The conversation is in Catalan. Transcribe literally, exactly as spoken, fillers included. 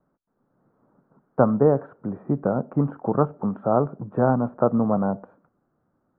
També explicita quins corresponsals ja han estat nomenats.